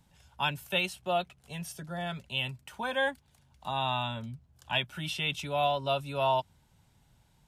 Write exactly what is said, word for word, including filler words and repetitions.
on Facebook, Instagram, and Twitter. Um, I appreciate you all. Love you all.